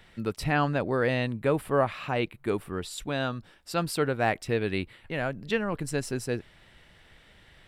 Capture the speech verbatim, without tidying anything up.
the town that we're in, go for a hike, go for a swim, some sort of activity. You know, general consensus is